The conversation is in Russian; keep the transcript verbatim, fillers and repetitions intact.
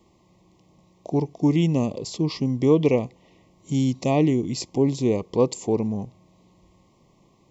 Куркурина сушим бедра и талию, используя платформу.